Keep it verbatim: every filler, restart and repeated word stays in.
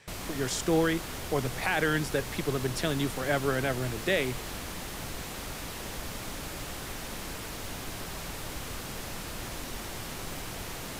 for your story or the patterns that people have been telling you forever and ever and a day.